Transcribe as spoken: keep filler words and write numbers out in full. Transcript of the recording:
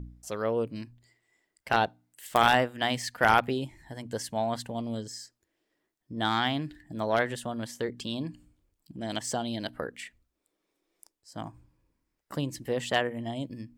the road and caught five nice crappie. I think the smallest one was nine, and the largest one was thirteen, and then a sunny and a perch. So, cleaned some fish Saturday night, and